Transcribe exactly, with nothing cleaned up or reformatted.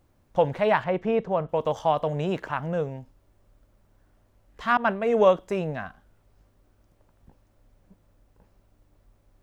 ผมแค่อยากให้พี่ทวนโปรโตคอลตรงนี้อีกครั้งหนึ่งถ้ามันไม่เวิร์กจริงอ่ะ